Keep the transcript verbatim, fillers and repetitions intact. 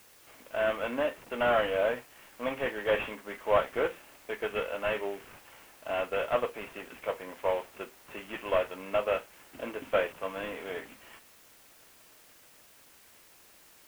Um, in that scenario, link aggregation can be quite good because it enables uh, the other P C that's copying files to, to utilize another interface on the network.